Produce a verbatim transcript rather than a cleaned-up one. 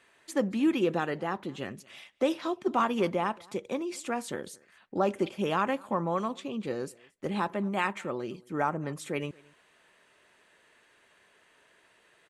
The beauty about adaptogens, they help the body adapt to any stressors, like the chaotic hormonal changes that happen naturally throughout a menstruating